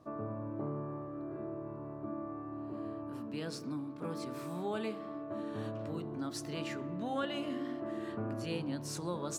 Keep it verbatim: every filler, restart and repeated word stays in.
В бездну против воли, путь навстречу боли, где нет слова